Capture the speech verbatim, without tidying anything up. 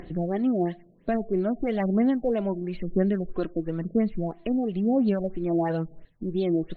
ciudadanía para que no se alarmen ante la movilización de los cuerpos de emergencia en el día y hora señalados, y bien,